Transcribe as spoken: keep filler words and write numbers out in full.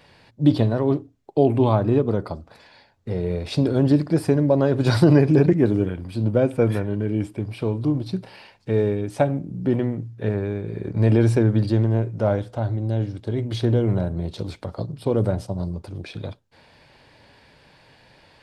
Bir kenara o olduğu haliyle bırakalım. Ee, şimdi öncelikle senin bana yapacağın önerilere geri dönelim. Şimdi ben senden öneri istemiş olduğum için e, sen benim e, neleri sevebileceğime dair tahminler yürüterek bir şeyler önermeye çalış bakalım. Sonra ben sana anlatırım bir şeyler.